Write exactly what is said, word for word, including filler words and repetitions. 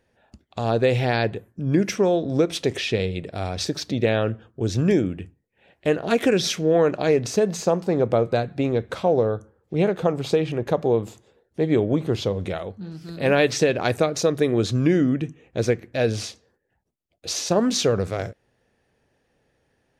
Uh, they had neutral lipstick shade, uh, sixty down was nude. And I could have sworn I had said something about that being a color. We had a conversation a couple of, maybe a week or so ago. Mm-hmm. And I had said I thought something was nude as a, as some sort of a